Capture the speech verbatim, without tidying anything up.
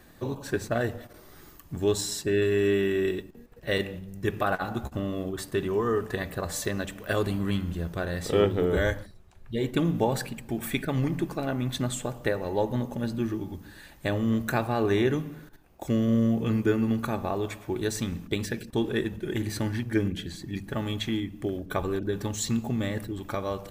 Logo que você sai, você é deparado com o exterior, tem aquela cena tipo Elden Ring, aparece o Aham. lugar. E aí tem um boss que tipo fica muito claramente na sua tela, logo no começo do jogo. É um cavaleiro com andando num cavalo, tipo, e assim, pensa que todo, eles são gigantes. Literalmente, pô, o cavaleiro deve ter uns cinco metros, o cavalo